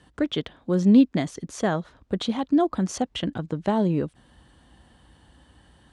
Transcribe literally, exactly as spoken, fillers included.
Bridget was neatness itself, but she had no conception of the value of